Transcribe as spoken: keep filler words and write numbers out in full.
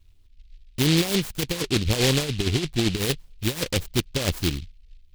Inline স্কেটৰ উদ্ভাৱনৰ বহু পূৰ্বে ইয়াৰ অস্তিত্ব আছিল।